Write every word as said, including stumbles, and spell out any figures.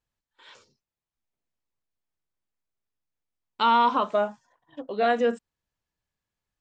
啊，好吧，我刚刚就